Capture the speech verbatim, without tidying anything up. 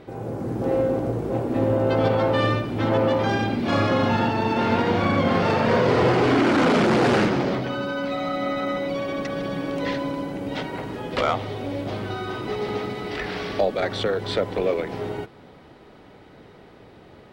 Well, all back, sir, except the Lily.